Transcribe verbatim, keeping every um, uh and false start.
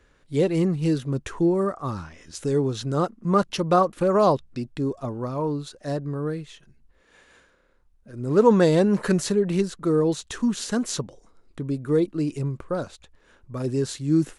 Yet in his mature eyes there was not much about Ferralti to arouse admiration, and the little man considered his girls too sensible to be greatly impressed by this youthful